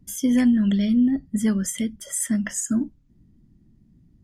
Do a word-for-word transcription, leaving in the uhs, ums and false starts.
Suzanne Lenglen, zéro sept, cinq cents.